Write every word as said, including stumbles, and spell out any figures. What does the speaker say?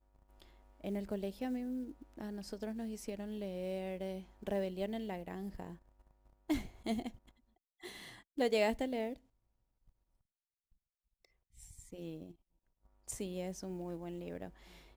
En el colegio a mí, a nosotros nos hicieron leer eh, Rebelión en la Granja. ¿Lo llegaste a leer? Sí, sí, es un muy buen libro.